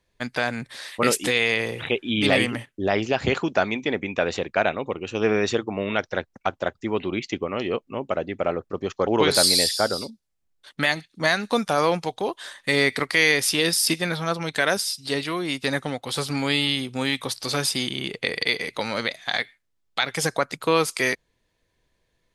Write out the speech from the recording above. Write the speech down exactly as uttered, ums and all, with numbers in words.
Cuentan, Bueno, y, este, Ge- y la, dime, is- dime. la isla Jeju también tiene pinta de ser cara, ¿no? Porque eso debe de ser como un atrac- atractivo turístico, ¿no? Yo, ¿no? Para allí, para los propios coreanos, seguro que también es caro, ¿no? Pues me han, me han contado un poco. Eh, creo que sí es, sí tiene zonas muy caras, Jeju, y tiene como cosas muy, muy costosas y eh, eh, como eh, a- parques acuáticos que